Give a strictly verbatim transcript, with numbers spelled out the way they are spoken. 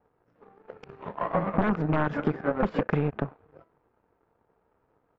Разнарских, по секрету.